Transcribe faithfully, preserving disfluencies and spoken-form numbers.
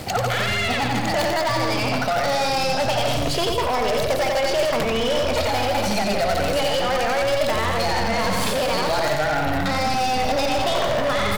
She eats some Oreos, because like when she was hungry, and she's like, she's gonna eat Oreos. She's gonna eat Oreos, Oreos bad. Yeah. You know? Um, and then I think last